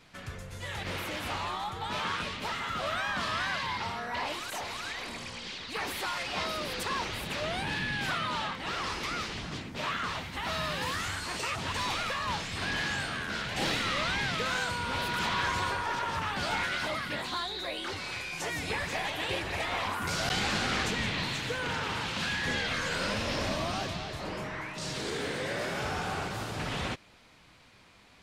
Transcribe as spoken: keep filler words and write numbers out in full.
This is all my power! Alright. You're sorry as toast! Come on! Hope you're hungry! You're gonna eat this!